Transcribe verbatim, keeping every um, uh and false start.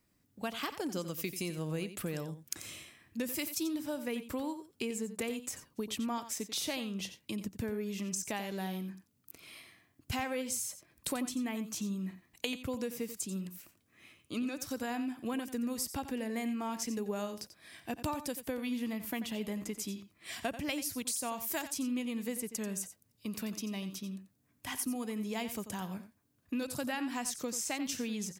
What happened on the fifteenth of April? The fifteenth of April is a date which marks a change in the Parisian skyline. Paris, twenty nineteen, April the fifteenth. In Notre Dame, one of the most popular landmarks in the world, a part of Parisian and French identity, a place which saw thirteen million visitors in twenty nineteen. That's more than the Eiffel Tower. Notre Dame has crossed centuries